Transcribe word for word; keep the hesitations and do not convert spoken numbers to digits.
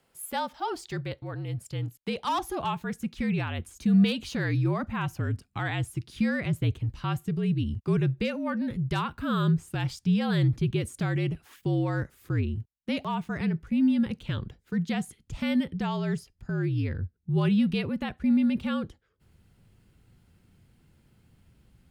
self-host your Bitwarden instance, they also offer security audits to make sure your passwords are as secure as they can possibly be. Go to bitwarden.com slash DLN to get started for free. They offer an, a premium account for just ten dollars per year. What do you get with that premium account?